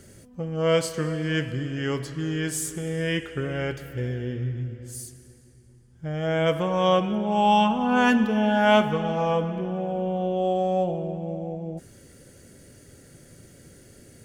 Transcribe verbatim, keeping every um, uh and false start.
first revealed his sacred face, evermore and evermore.